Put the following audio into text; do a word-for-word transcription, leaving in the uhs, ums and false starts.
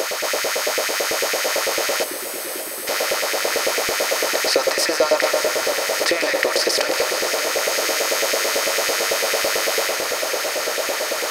So this is our three electrode system.